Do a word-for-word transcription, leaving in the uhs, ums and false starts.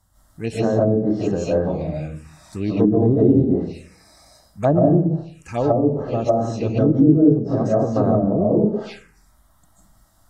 weshalb ich selber drüber rede. Wann taucht was in der Bibel zum ersten Mal auf?